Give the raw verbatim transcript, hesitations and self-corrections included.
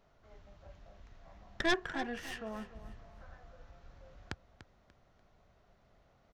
как хорошо